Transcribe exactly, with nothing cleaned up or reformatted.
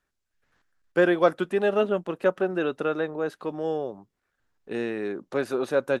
Pero igual tú tienes razón porque aprender otra lengua es como, eh, pues, o sea, te